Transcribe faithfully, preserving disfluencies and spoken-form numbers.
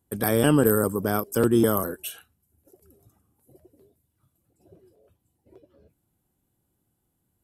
a diameter of about thirty yards.